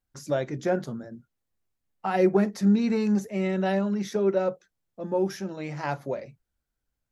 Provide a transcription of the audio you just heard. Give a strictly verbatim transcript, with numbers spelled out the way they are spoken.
like a gentleman. I went to meetings and I only showed up emotionally halfway.